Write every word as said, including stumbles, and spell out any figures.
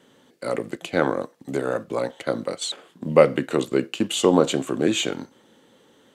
out of the camera, they're a blank canvas. But because they keep so much information,